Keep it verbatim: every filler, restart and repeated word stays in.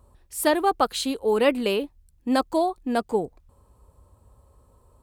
सर्व पक्षी ओरडले, नको नको.